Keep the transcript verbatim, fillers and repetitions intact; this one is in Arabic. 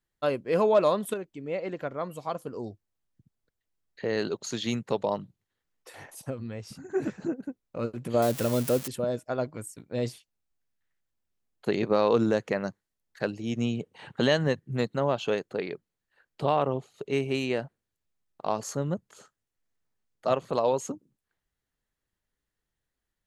طيب ايه هو العنصر الكيميائي اللي كان رمزه حرف الاو؟ آه، الاكسجين طبعا. طب ماشي. قلت بقى طالما انت قلت شويه اسالك، بس ماشي. طيب اقول لك انا، خليني خلينا نت- نتنوع شوية. طيب تعرف ايه هي عاصمة تعرف العواصم؟